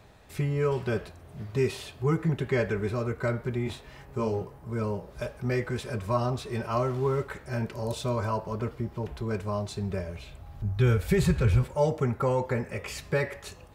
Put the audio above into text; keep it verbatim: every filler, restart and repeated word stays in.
feel that this working together with other companies will will make us advance in our work and also help other people to advance in theirs. The visitors of OpenCo can expect